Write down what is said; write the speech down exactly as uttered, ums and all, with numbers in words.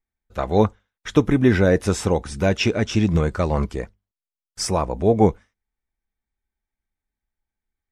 того, что приближается срок сдачи очередной колонки. Слава Богу,